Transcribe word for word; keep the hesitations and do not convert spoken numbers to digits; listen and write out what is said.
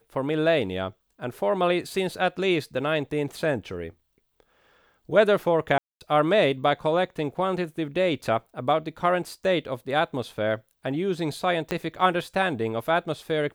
for millennia, and formally since at least the nineteenth century. Weather forecasts are made by collecting quantitative data about the current state of the atmosphere and using scientific understanding of atmospheric